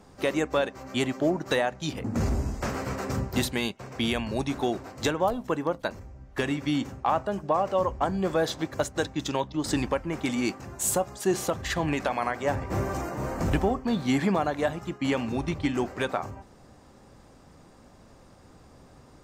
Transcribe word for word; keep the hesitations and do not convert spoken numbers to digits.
Career पर ये report तैयार की है, जिसमें पीएम मोदी को जलवायु परिवर्तन, गरीबी, आतंकवाद और अन्य वैश्विक स्तर की चुनौतियों से निपटने के लिए सबसे सक्षम नेता माना गया है। रिपोर्ट में यह भी माना गया है कि पीएम मोदी की लोकप्रियता